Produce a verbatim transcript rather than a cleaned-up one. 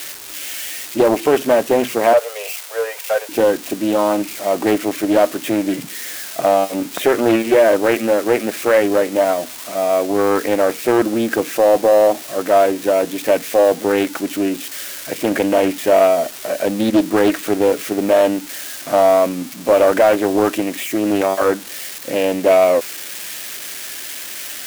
Yeah, well, first, Matt, thanks for having me. Really excited to, to be on. Uh, grateful for the opportunity. Um, certainly, yeah, right in the right in the fray right now. Uh, we're in our third week of fall ball. Our guys uh, just had fall break, which was, I think, a nice, uh, a needed break for the for the men. Um, but our guys are working extremely hard, and uh,